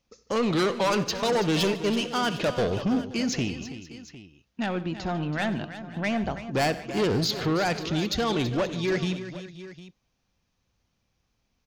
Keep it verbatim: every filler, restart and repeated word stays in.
Unger on television in The Odd Couple. Who is he? That would be Tony Randall. Randall. That is correct. Can you tell me what year he...